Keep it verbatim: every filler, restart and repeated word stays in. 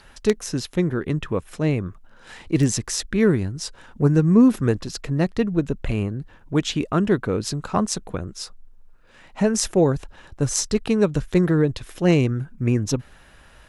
sticks his finger into a flame. It is experience when the movement is connected with the pain which he undergoes in consequence. Henceforth, the sticking of the finger into flame means a